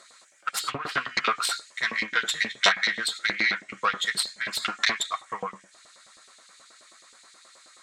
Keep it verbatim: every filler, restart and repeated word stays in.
Customers and dealers can interchange packages freely until purchase and sometimes afterward.